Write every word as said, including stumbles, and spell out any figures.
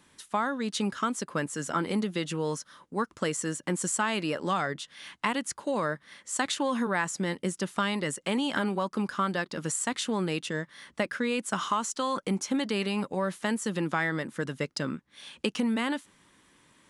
far-reaching consequences on individuals, workplaces, and society at large. At its core, sexual harassment is defined as any unwelcome conduct of a sexual nature that creates a hostile, intimidating, or offensive environment for the victim. It can manifest